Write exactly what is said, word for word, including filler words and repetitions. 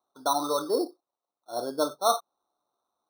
download the uh, results of